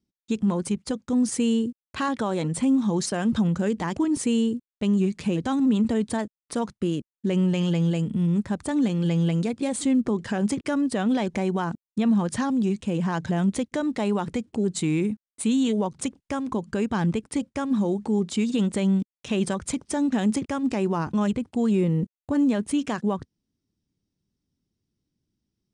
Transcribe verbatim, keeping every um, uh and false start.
亦冇接觸公司。他個人稱好想同佢打官司，並與其當面對質。作別零零零零五及增零零零一一宣布強積金獎勵計劃，任何參與旗下強積金計劃的僱主，只要獲積金局舉辦的積金好僱主認證，其作戚增強積金計劃外的僱員均有資格獲